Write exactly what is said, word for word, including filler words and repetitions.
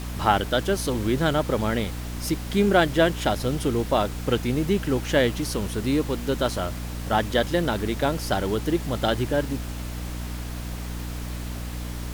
भारताच्या संविधाना प्रमाणें सिक्कीम राज्यांत शासन चलोवपाक प्रतिनिधीक लोकशायेची संसदीय पद्दत आसा, राज्यांतल्या नागरिकांक सार्वत्रिक मताधिकार दितात.